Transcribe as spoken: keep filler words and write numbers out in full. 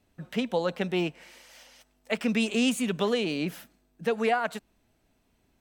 people, it can be, it can be easy to believe that we are just